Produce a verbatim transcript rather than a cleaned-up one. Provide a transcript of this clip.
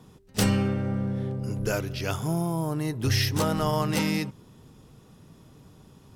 در جهان دشمنان